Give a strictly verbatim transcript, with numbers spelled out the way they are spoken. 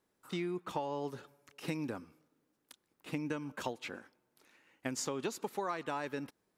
Matthew called kingdom, kingdom culture. And so just before I dive into